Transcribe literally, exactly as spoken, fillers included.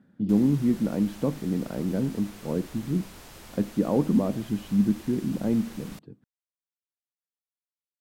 Die Jungen hielten einen Stock in den Eingang und freuten sich, als die automatische Schiebetür ihn einklemmte.